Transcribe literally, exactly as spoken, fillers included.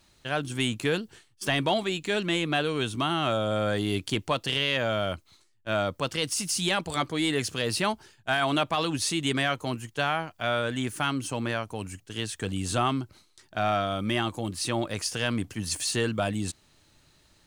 du véhicule. C'est un bon véhicule, mais malheureusement, euh, qui n'est pas très... Euh, Euh, pas très titillant pour employer l'expression. Euh, on a parlé aussi des meilleurs conducteurs. Euh, les femmes sont meilleures conductrices que les hommes, euh, mais en conditions extrêmes et plus difficiles, ben, les